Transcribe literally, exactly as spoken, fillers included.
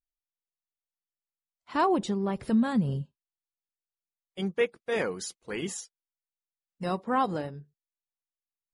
How would you like the money? In big bills, please. No problem.